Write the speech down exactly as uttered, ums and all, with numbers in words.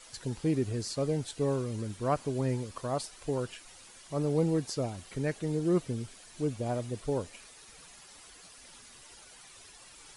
has completed his southern storeroom and brought the wing across the porch on the windward side, connecting the roofing with that of the porch.